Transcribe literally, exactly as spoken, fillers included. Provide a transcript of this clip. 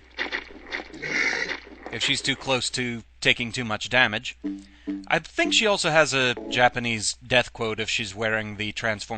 if she's too close to taking too much damage. I think she also has a Japanese death quote if she's wearing the Transform